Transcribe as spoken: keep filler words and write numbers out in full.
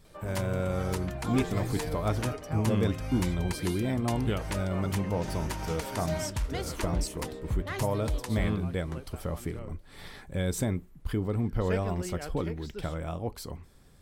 Eh, mitten av sjuttiotalet, alltså rätt, hon var väldigt ung när hon slog igenom, ja. eh, men hon var ett sånt eh, franskt eh, stjärnskott på sjuttiotalet med mm. den Truffaut-filmen. Eh, sen provade hon på att göra en slags Hollywood-karriär också.